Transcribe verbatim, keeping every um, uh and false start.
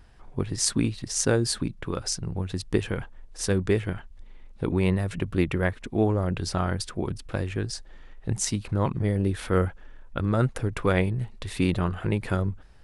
What is sweet is so sweet to us, and what is bitter so bitter, that we inevitably direct all our desires towards pleasures, and seek not merely for a month or twain to feed on honeycomb,